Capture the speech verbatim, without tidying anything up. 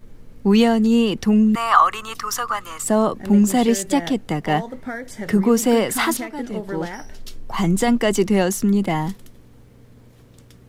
우연히 동네 어린이 도서관에서 봉사를 시작했다가 그곳에 사수가 되고 관장까지 되었습니다.